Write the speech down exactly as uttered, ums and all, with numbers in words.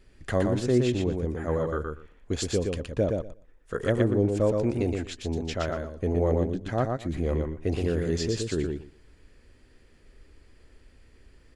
The conversation with him, however, was still kept up, for everyone felt an interest in the child and wanted to talk to him and hear his history.